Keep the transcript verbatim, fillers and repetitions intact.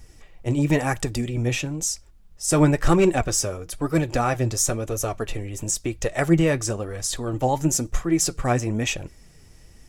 and even active duty missions. So in the coming episodes, we're going to dive into some of those opportunities and speak to everyday auxiliarists who are involved in some pretty surprising mission.